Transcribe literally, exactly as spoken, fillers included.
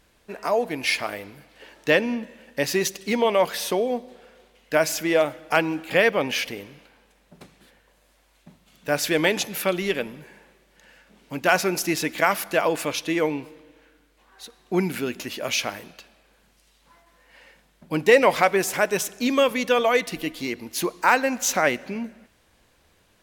Augenschein, denn es ist immer noch so, dass wir an Gräbern stehen, dass wir Menschen verlieren und dass uns diese Kraft der Auferstehung unwirklich erscheint. Und dennoch hat es, hat es immer wieder Leute gegeben, zu allen Zeiten,